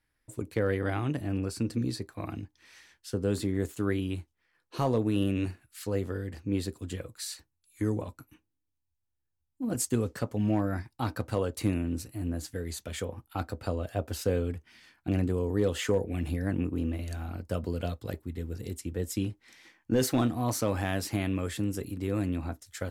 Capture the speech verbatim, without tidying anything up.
would carry around and listen to music on. So those are your three Halloween flavored musical jokes. You're welcome. Let's do a couple more a cappella tunes in this very special a cappella episode. I'm going to do a real short one here, and we may uh, double it up like we did with Itsy Bitsy. This one also has hand motions that you do, and you'll have to trust